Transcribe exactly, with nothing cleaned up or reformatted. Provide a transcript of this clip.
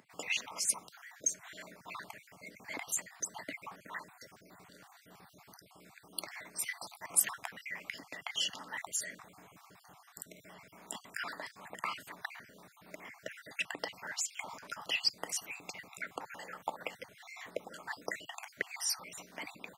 Diversity of cultures in this region are broadly recorded, but the likely to be a source of many new